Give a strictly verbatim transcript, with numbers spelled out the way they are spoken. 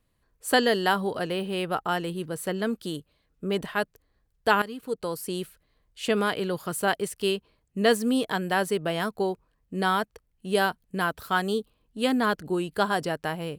صلی اللہ علیہ وآلہ وسلم کی مدحت، تعریف و توصیف، شمائل و خصائص کے نظمی انداز بیاں کو نعت یا نعت خوانی یا نعت گوئی کہا جاتا ہے ۔